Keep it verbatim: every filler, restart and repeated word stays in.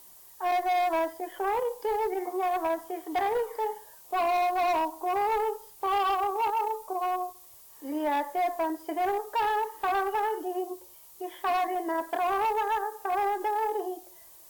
але вас ішойте, від мене вас іждайте, полоку спалоку. З'яте пан свилка поводить, и шари направо подарит.